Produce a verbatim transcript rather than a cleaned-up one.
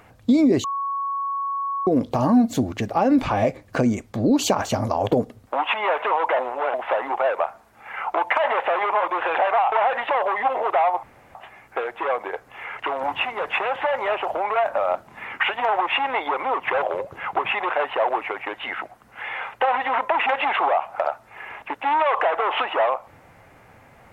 音乐共党组织的安排可以不下乡劳动。五七年最后敢问反右派吧，我看见反右派我都很害怕，我还得叫我拥护党。呃，这样的，就五七年前三年是红端啊，实际上我心里也没有全红，我心里还想我学学技术，但是就是不学技术啊啊，就第一要改造思想。